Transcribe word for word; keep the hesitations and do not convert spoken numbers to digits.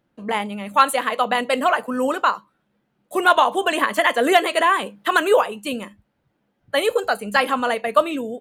แบรนด์ยังไงความเสียหายต่อแบรนด์เป็นเท่าไหร่คุณรู้หรือเปล่าคุณมาบอกผู้บริหารฉันอาจจะเลื่อนให้ก็ได้ถ้ามันไม่ไหวจริงๆอ่ะแต่นี่คุณตัดสินใจทำอะไรไปก็ไม่รู้